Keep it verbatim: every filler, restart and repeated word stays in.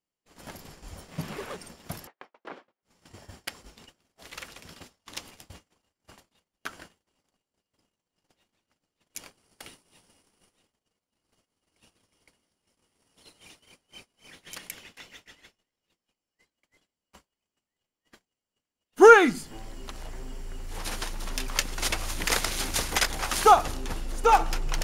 Freeze! Stop! Stop!